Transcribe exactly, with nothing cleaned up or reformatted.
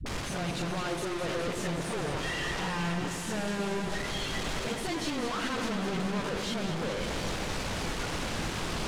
starting to rise all the way to its four. And so essentially what happened with Robert Chambers